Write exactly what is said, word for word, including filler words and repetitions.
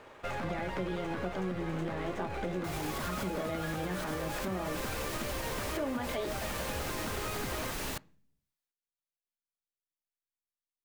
ย้ายไปเรียนแล้วก็ต้องย้ายกลับไปอยู่ท่าเรืออะไรอย่างนี้นะคะแล้วก็ช่วงมัธยม